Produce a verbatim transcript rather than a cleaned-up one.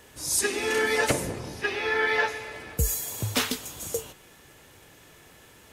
Serious.